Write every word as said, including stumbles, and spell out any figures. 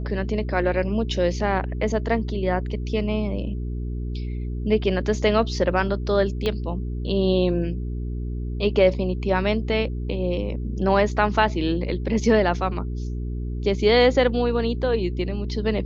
que uno tiene que valorar mucho, esa, esa tranquilidad que tiene de, de que no te estén observando todo el tiempo y, y que definitivamente eh, no es tan fácil el precio de la fama, que sí debe ser muy bonito y tiene muchos beneficios.